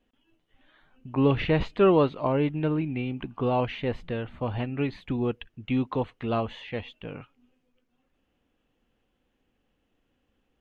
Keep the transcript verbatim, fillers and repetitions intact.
Gloucester was originally named Gloucester for Henry Stuart, Duke of Gloucester.